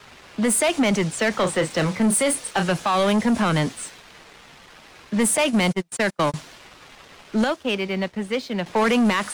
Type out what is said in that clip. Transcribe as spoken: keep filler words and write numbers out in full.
The segmented circle system consists of the following components. The segmented circle, located in a position affording maximum